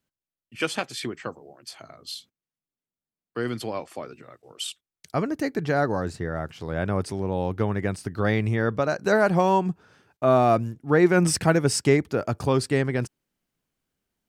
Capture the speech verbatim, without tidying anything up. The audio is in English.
you just have to see what Trevor Lawrence has. Ravens will outfly the Jaguars. I'm going to take the Jaguars here, actually. I know it's a little going against the grain here, but they're at home. Um, Ravens kind of escaped a, a close game against